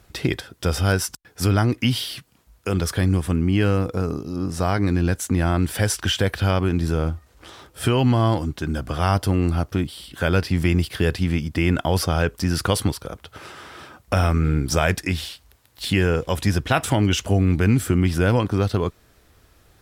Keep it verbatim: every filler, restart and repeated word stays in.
Das heißt, solange ich, und das kann ich nur von mir äh, sagen, in den letzten Jahren festgesteckt habe in dieser Firma und in der Beratung, habe ich relativ wenig kreative Ideen außerhalb dieses Kosmos gehabt. Ähm, seit ich hier auf diese Plattform gesprungen bin, für mich selber und gesagt habe,